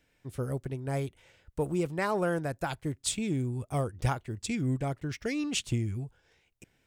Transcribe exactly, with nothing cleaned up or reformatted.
for opening night. But we have now learned that Doctor Two, or Doctor Two, Doctor Strange two,